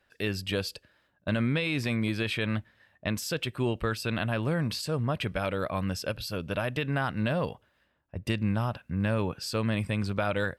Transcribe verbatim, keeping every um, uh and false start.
is just an amazing musician and such a cool person, and I learned so much about her on this episode that I did not know. I did not know so many things about her,